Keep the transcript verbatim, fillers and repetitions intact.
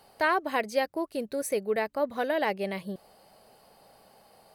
ତା ଭାର୍ଯ୍ୟାକୁ କିନ୍ତୁ ସେଗୁଡ଼ାକ ଭଲ ଲାଗେ ନାହିଁ ।